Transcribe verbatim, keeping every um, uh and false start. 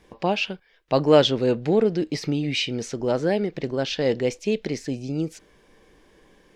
Паша, поглаживая бороду и смеющимися глазами, приглашая гостей присоединиться